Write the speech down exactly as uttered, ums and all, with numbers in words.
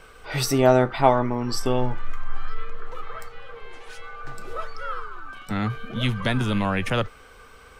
There's the other power moons, though. Uh, you've been to them already. Try to